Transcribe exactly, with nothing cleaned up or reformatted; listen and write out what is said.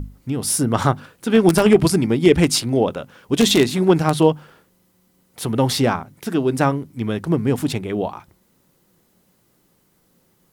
你有事吗？这篇文章又不是你们业配请我的。我就写信问他说，什么东西啊？这个文章你们根本没有付钱给我啊。